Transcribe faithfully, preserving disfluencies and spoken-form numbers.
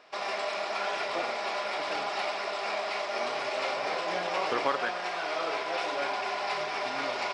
Súper fuerte.